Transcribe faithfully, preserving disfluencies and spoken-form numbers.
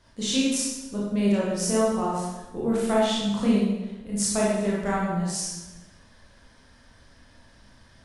The sheets looked made out of sailcloth, but were fresh and clean in spite of their brownness.